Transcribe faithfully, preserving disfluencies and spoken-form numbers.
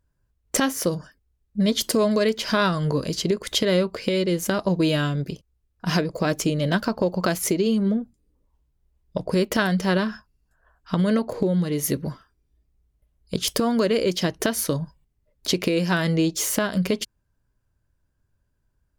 Taso n'ekitongore kihango ekirikukirayo kuheereza obuyambi aha bikwatiine n'akakooko ka siriimu, okwetantara hamwe n'okuhuumurizibwa. Ekitongore ekya Taso kikeehandiikisa nk'eki